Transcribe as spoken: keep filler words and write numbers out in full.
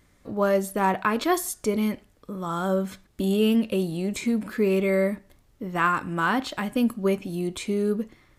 was that I just didn't love being a YouTube creator that much. I think with YouTube,